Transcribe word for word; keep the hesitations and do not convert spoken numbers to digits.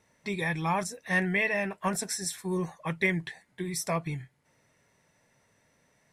Celtic at large and made an unsuccessful attempt to stop him.